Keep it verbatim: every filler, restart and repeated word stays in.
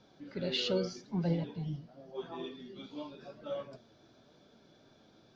que la chose en valait la peine.